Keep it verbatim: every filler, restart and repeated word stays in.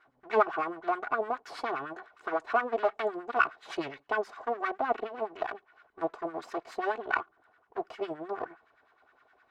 Johan bland annat känd för att han ville ändra kyrkans hårda regler mot homosexuella och kvinnor.